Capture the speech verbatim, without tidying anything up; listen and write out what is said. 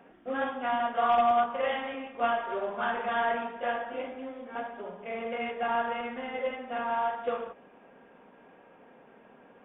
Una, dos, tres, cuatro, Margarita tiene un gato que le da de merendacho.